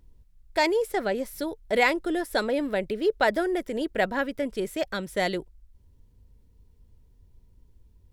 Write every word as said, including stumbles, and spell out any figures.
కనీస వయస్సు, ర్యాంకులో సమయం వంటివి పదోన్నతిని ప్రభావితం చేసే అంశాలు.